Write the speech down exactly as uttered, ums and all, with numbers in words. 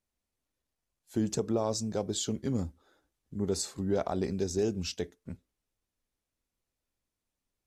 Filterblasen gab es schon immer, nur dass früher alle in derselben steckten.